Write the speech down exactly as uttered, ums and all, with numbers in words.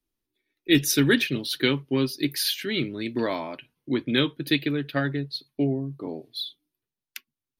Its original scope was extremely broad, with no particular targets or goals.